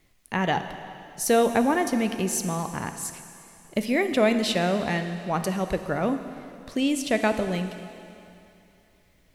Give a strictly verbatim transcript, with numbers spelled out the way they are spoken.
add up. So I wanted to make a small ask. If you're enjoying the show and want to help it grow, please check out the link